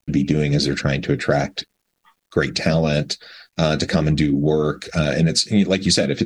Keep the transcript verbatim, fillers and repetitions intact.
be doing as they're trying to attract great talent uh, to come and do work. Uh, and it's like you said, if